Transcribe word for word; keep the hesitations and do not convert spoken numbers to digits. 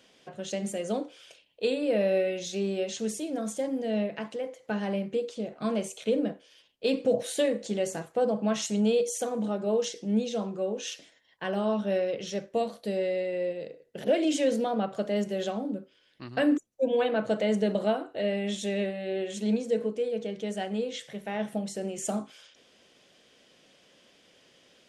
la prochaine saison. Et euh, j'ai, je suis aussi une ancienne athlète paralympique en escrime. Et pour ceux qui ne le savent pas, donc moi je suis née sans bras gauche ni jambe gauche. Alors euh, je porte euh, religieusement ma prothèse de jambe, mm-hmm. un petit peu moins ma prothèse de bras. Euh, je, je l'ai mise de côté il y a quelques années, je préfère fonctionner sans.